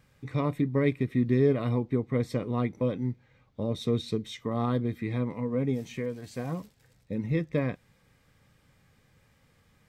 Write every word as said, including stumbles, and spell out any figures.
Coffee break. If you did, I hope you'll press that like button. Also subscribe if you haven't already, and share this out, and hit that